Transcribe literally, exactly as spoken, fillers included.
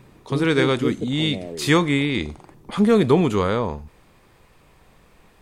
건설이 돼가지고 이 지역이 환경이 너무 좋아요.